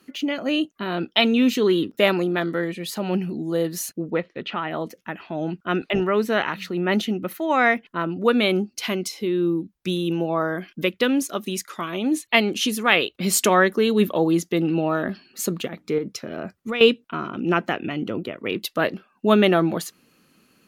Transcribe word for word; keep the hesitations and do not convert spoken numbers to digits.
unfortunately. Um, and usually family members or someone who lives with the child at home. Um, and Rosa actually mentioned before, um, women tend to be more victims of these crimes. And she's right. Historically, we've always been more subjected to rape. Um, not that men don't get raped, but women are more